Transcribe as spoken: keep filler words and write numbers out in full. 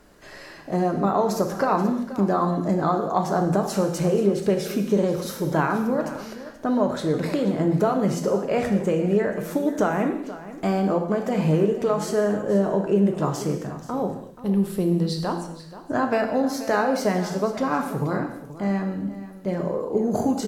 Uh, maar als dat kan, dan, en als aan dat soort hele specifieke regels voldaan wordt, dan mogen ze weer beginnen. En dan is het ook echt meteen weer fulltime en ook met de hele klasse uh, ook in de klas zitten. Oh, en hoe vinden ze dat? Nou, bij ons thuis zijn ze er wel klaar voor. Um, de, hoe goed